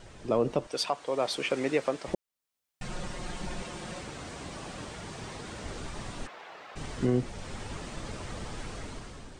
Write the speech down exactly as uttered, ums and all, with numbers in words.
لو انت بتصحى بتقعد على السوشيال ميديا فانت فوق. مم.